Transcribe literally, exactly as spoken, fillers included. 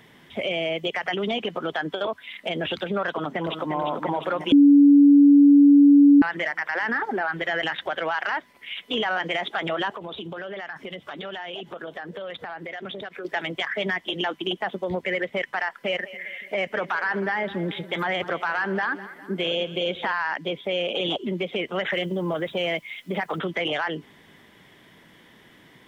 eh, de Cataluña y que por lo tanto eh, nosotros no reconocemos como, como propia. La bandera catalana, la bandera de las cuatro barras y la bandera española como símbolo de la nación española, y por lo tanto esta bandera nos es absolutamente ajena. Quien la utiliza supongo que debe ser para hacer eh, propaganda, es un sistema de propaganda de, de, esa, de, ese, el, de ese referéndum o de, ese, de esa consulta ilegal.